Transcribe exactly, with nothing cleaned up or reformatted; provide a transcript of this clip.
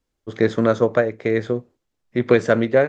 pues que es una sopa de queso. Y pues a mí ya